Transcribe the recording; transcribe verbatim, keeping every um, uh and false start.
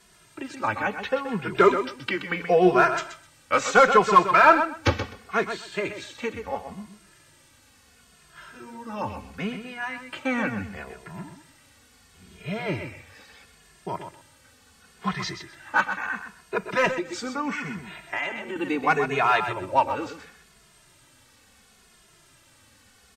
But it's like I told you. Don't give me all that. Assert yourself, man. I say, steady on. Hold on, maybe I can help. Yes. What? What is it? The perfect solution. And it'll be one in the eye for the Wallers.